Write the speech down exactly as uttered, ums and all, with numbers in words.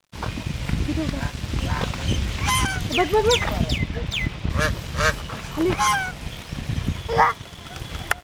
बघ बघ बघ खाली